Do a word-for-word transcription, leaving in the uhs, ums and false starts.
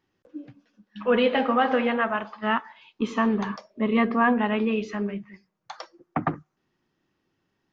Horietako bat Oihana Bartra izan da, Berriatuan garaile izan baitzen.